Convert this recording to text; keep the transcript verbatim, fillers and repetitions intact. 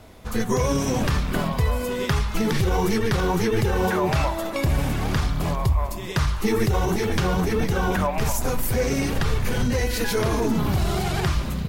We groove. Here we go, here we go, here we go. Here we go, here we go, here we go. It's the Faith Connection Show.